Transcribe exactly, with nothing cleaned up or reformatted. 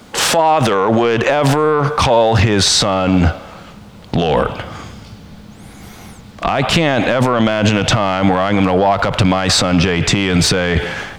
father would ever call his son Lord. I can't ever imagine a time where I'm going to walk up to my son J T and say,